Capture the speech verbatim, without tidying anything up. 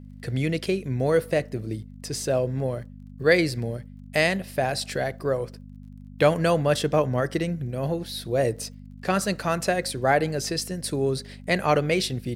communicate more effectively to sell more, raise more, and fast-track growth. Don't know much about marketing? No sweat. Constant Contact's writing assistant tools and automation features